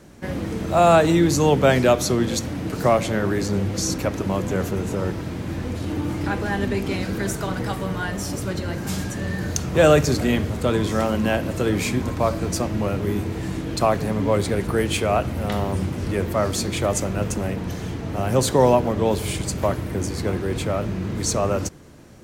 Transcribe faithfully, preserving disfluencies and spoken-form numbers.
Uh, he was a little banged up, so we just precautionary reasons kept him out there for the third. Kaplan had a big game, first goal in a couple of months. Just what did you like from him today? Yeah, I liked his game. I thought he was around the net. I thought he was shooting the puck. That's something that we talked to him about. He's got a great shot. Um, he had five or six shots on net tonight. Uh, he'll score a lot more goals if he shoots the puck because he's got a great shot, and we saw that.